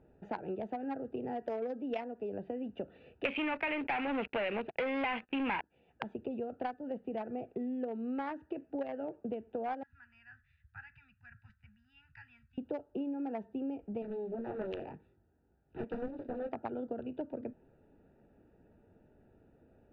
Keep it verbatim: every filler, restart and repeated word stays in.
saben, ya saben la rutina de todos los días, lo que yo les he dicho, que si no calentamos nos podemos lastimar. Así que yo trato de estirarme lo más que puedo de todas las maneras para que mi cuerpo esté bien calientito y no me lastime de ninguna manera. Entonces vamos a tratar de tapar los gorditos porque